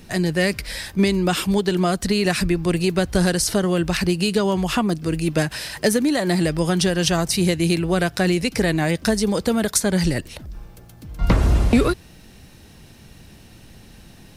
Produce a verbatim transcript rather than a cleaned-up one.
أنذاك من محمود الماطري لحبيب بورقيبة، طاهر صفر والبحري جيجا ومحمد بورقيبة. الزميلة نهلة بوغنجة رجعت في هذه الورقة لذكرى انعقاد مؤتمر قصر هلال.